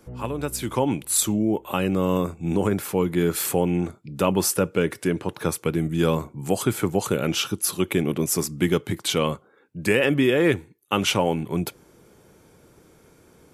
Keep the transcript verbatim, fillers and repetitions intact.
Hallo und herzlich willkommen zu einer neuen Folge von Double Step Back, dem Podcast, bei dem wir Woche für Woche einen Schritt zurückgehen und uns das Bigger Picture der N B A anschauen. Und